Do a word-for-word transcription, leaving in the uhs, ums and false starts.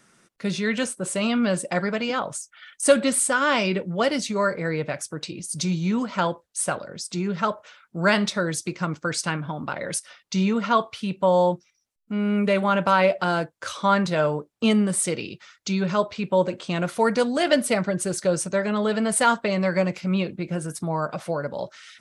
because you're just the same as everybody else. So decide, what is your area of expertise? Do you help sellers? Do you help renters become first-time home buyers? Do you help people, mm, they want to buy a condo in the city? Do you help people that can't afford to live in San Francisco, so they're going to live in the South Bay and they're going to commute because it's more affordable?